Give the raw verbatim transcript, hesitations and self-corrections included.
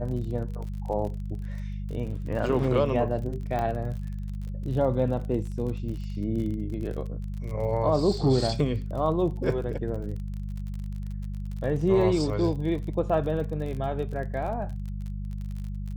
mijando no copo, a jogada do cara, jogando a pessoa xixi. Nossa, uma loucura. Sim. É uma loucura aquilo ali. Mas e Nossa, aí, tu mas... ficou sabendo que o Neymar veio pra cá?